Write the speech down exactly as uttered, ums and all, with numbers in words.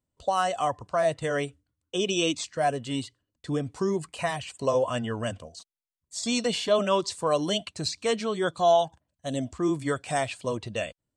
apply our proprietary eighty-eight strategies to improve cash flow on your rentals. See the show notes for a link to schedule your call and improve your cash flow today.